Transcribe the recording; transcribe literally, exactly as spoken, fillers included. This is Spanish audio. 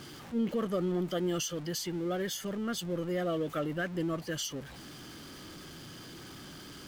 Un cordón montañoso de singulares formas bordea la localidad de norte a sur.